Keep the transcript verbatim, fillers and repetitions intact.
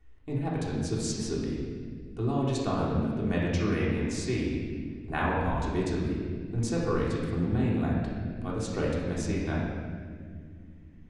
Inhabitants of Sicily, the largest island of the Mediterranean Sea, now a part of Italy and separated from the mainland by the Strait of Messina.